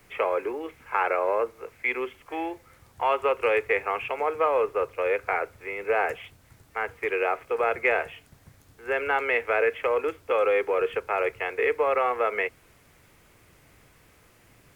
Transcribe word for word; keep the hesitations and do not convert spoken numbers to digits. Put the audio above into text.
چالوس، هراز، فیروزکوه، آزادراه تهران شمال و آزادراه قزوین رشت. مسیر رفت و برگشت. ضمناً محور چالوس دارای بارش پراکنده باران و